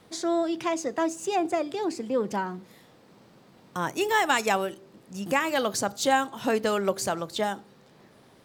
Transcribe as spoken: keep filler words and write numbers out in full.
書一開始到現在六十六章。啊，應該係話由而家嘅六十章去到六十六章。